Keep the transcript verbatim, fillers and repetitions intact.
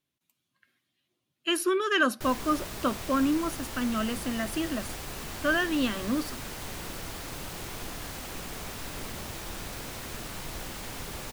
Es uno de los pocos topónimos españoles en las islas, todavía en uso.